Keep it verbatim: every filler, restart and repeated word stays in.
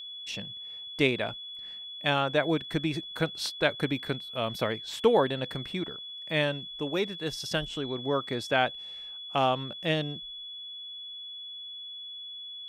data uh, that would could be that could be uh, I'm sorry stored in a computer. And the way that this essentially would work is that um, and